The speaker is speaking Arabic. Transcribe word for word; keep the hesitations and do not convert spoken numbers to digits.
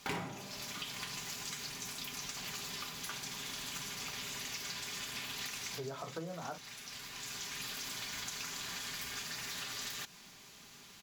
هي حرفيا عارف